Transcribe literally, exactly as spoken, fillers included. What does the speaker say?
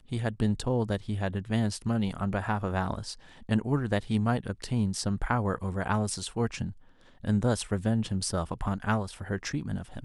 He had been told that he had advanced money on behalf of Alice, in order that he might obtain some power over Alice's fortune, and thus revenge himself upon Alice for her treatment of him.